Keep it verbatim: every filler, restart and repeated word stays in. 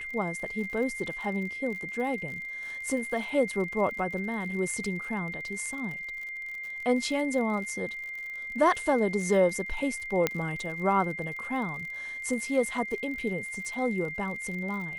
fact was that he boasted of having killed the dragon, since the heads were brought by the man who was sitting crowned at his side. And Qianzhou answered, "That fellow deserves a pasteboard mitre rather than a crown, since he has had the impudence to tell you a bouncing lie."